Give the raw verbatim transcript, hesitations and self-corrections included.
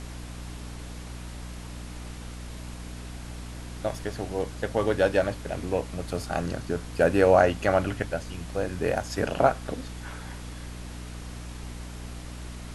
No, es que ese juego, ese juego ya, ya no esperando muchos años. Yo ya llevo ahí quemando el G T A cinco desde hace rato.